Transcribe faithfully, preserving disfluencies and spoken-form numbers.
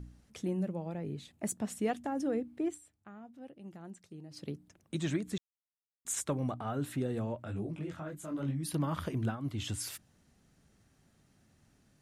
kleiner geworden ist. Es passiert also etwas, aber in ganz kleinen Schritten. In der Schweiz ist es, da muss man alle vier Jahre eine Lohngleichheitsanalyse machen. Im Land ist es